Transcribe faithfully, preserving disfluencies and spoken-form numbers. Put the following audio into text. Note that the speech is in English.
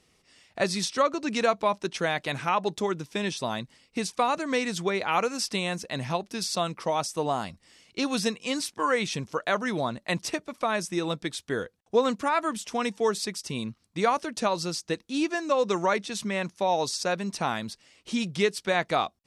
As he struggled to get up off the track and hobbled toward the finish line, his father made his way out of the stands and helped his son cross the line. It was an inspiration for everyone and typifies the Olympic spirit. Well, in Proverbs twenty-four sixteen, the author tells us that even though the righteous man falls seven times, he gets back up.